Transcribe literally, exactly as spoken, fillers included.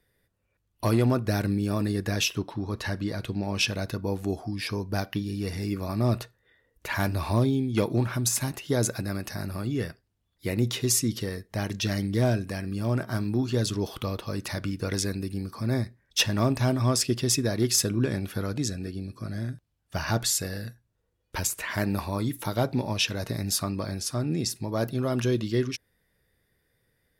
آیا ما در میانه دشت و کوه و طبیعت و معاشرت با وحوش و بقیه حیوانات تنهاییم یا اون هم سطحی از عدم تنهاییه؟ یعنی کسی که در جنگل در میان انبوهی از رخدادهای طبیعی داره زندگی میکنه چنان تنهاست که کسی در یک سلول انفرادی زندگی میکنه و حبسه؟ پس تنهایی فقط معاشرت انسان با انسان نیست. ما باید این رو هم جای دیگه روش